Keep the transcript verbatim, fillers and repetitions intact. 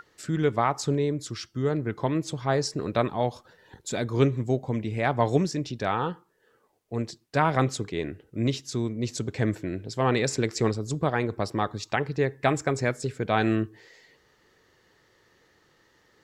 Gefühle wahrzunehmen, zu spüren, willkommen zu heißen und dann auch zu ergründen, wo kommen die her, warum sind die da und daran zu gehen, nicht zu, nicht zu bekämpfen. Das war meine erste Lektion, das hat super reingepasst, Markus. Ich danke dir ganz, ganz herzlich für deinen